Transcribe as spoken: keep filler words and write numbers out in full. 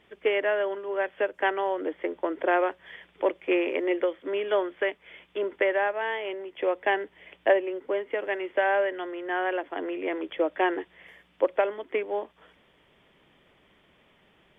que era de un lugar cercano donde se encontraba, porque en el dos mil once imperaba en Michoacán la delincuencia organizada denominada la familia michoacana. Por tal motivo,